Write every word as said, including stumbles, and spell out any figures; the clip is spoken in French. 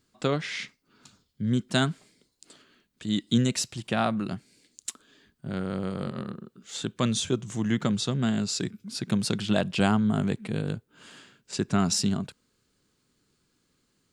Toche, mi-temps, puis inexplicable. Euh, c'est pas une suite voulue comme ça, mais c'est, c'est comme ça que je la jamme avec euh, ces temps-ci, en tout cas.